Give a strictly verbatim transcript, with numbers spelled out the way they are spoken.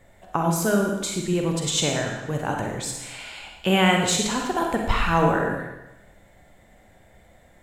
also to be able to share with others. And she talked about the power